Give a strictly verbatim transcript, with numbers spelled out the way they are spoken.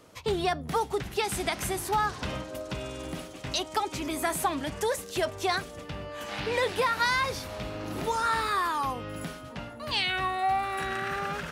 Il y a beaucoup de pièces et d'accessoires. Et quand tu les assembles tous, tu obtiens le garage. Waouh!